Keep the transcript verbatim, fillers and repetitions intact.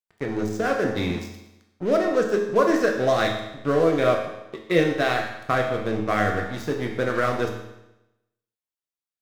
in the seventies. What was it, what is it like growing up in that type of environment? You said you've been around this